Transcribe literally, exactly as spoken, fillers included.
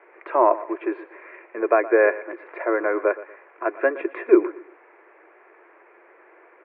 tarp, which is in the bag there. It's Terra Nova Adventure two.